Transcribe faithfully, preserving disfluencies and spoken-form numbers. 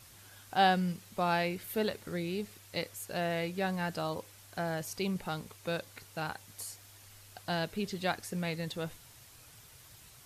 um, by Philip Reeve. It's a young adult uh, steampunk book that uh, Peter Jackson made into a